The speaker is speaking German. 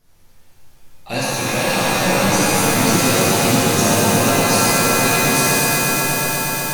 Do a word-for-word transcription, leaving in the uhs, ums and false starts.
Als